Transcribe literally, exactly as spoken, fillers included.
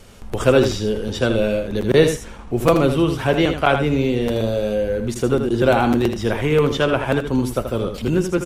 وخرج ان شاء الله لاباس. وفما زوز حاليا قاعدين بصدد اجراء عمليات جراحيه وان شاء الله حالتهم مستقره. بالنسبه